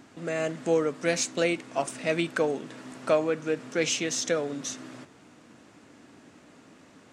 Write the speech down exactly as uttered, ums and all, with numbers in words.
The man bore a breastplate of heavy gold, covered with precious stones.